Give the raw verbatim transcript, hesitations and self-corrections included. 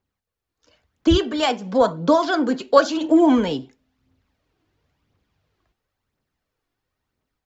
Ты, блядь, бот, должен быть очень умный.